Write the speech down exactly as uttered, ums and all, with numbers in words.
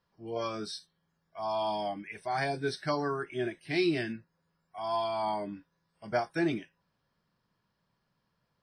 was um, if I had this color in a can, um, about thinning it.